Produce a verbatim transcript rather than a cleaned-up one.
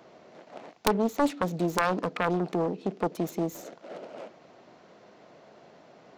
The research was designed according to a hypothesis.